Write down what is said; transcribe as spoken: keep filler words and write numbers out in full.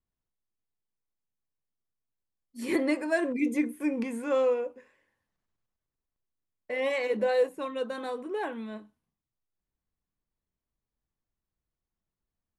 Ya ne kadar gıcıksın Gizo. E Eda'ya sonradan aldılar mı?